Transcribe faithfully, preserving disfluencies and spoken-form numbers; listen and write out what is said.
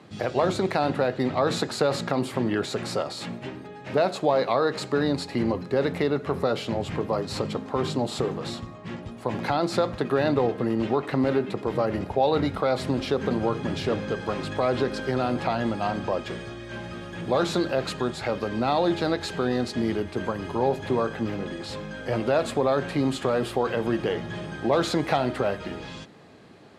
At Larson Contracting, our success comes from your success. That's why our experienced team of dedicated professionals provides such a personal service. From concept to grand opening, we're committed to providing quality craftsmanship and workmanship that brings projects in on time and on budget. Larson experts have the knowledge and experience needed to bring growth to our communities. And that's what our team strives for every day. Larson Contracting.